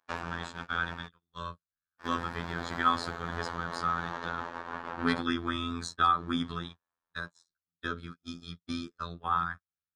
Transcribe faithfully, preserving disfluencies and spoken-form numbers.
information about him, and you'll love, love the videos. You can also go to his website, uh, wiggly wings dot weebly. That's W E E B L Y